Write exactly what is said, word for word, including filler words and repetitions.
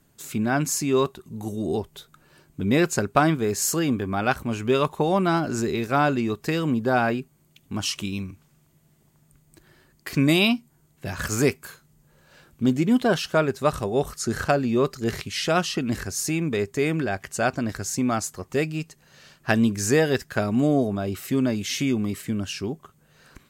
פיננסיות גרועות. במרץ אלפיים ועשרים, במהלך משבר הקורונה, זה אירע ליותר מדי משקיעים. קנה והחזק. מדיניות ההשקעה לטווח ארוך צריכה להיות רכישה של נכסים בהתאם להקצאת הנכסים האסטרטגית, הנגזרת כאמור מהאפיון האישי ומאפיון השוק.